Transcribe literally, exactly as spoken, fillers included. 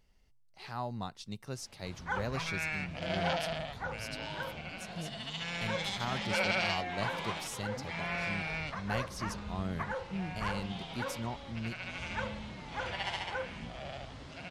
how much Nicolas Cage relishes in nuance when it comes to performances. And characters that are left of centre that he makes his own. And it's not... Ni-